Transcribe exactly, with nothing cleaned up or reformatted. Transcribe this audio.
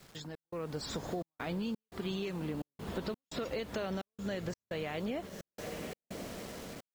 города Сухума, они неприемлемы, потому что это народное достояние.